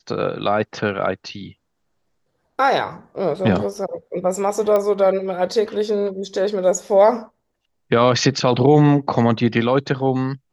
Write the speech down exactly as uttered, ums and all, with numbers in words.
äh, Leiter I T. Ah ja, ja, ist Ja. interessant. Und was machst du da so dann im Alltäglichen? Wie stelle ich mir das vor? Ja, ich sitze halt rum, kommandiere die Leute rum.